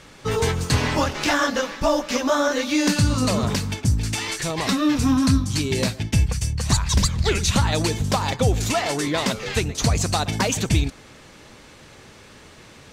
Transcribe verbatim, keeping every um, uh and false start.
What kind of Pokemon are you? Uh, come on. Mm-hmm. Yeah. Ha. Reach higher with fire, go Flareon. Think twice about Ice to be